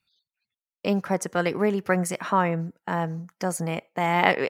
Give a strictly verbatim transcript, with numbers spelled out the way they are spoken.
Incredible. It really brings it home, um, doesn't it, there?